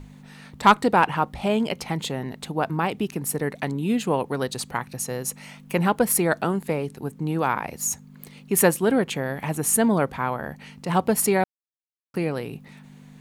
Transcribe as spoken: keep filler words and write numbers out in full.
talked about how paying attention to what might be considered unusual religious practices can help us see our own faith with new eyes. He says literature has a similar power to help us see our life clearly,